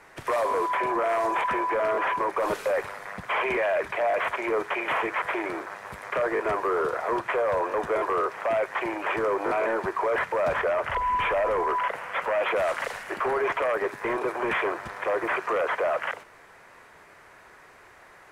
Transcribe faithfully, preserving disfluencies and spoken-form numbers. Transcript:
Bravo, two rounds, two guns, smoke on the deck. C A D, C A S T O T six two. Target number, Hotel November five two zero nine, request splash out. Shot over. Splash out. Record his target. End of mission. Target suppressed out.